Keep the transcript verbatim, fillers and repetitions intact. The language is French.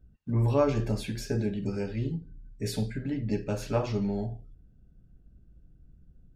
L'ouvrage est un succès de librairie et son public dépasse largement